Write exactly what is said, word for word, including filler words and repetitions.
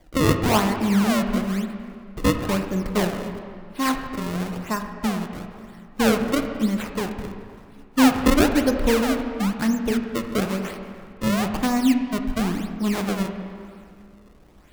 Require immediately equals important. Have to, have to. Your fitness hope. You put with the police and unfaithful service, and you plan or plan whenever you